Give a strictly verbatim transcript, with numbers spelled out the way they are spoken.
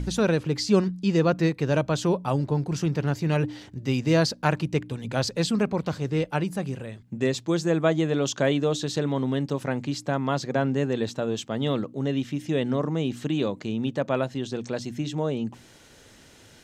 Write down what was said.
proceso de reflexión y debate que dará paso a un concurso internacional de ideas arquitectónicas. Es un reportaje de Aritz Aguirre. Después del Valle de los Caídos es el monumento franquista más grande del Estado español, un edificio enorme y frío que imita palacios del clasicismo e incluso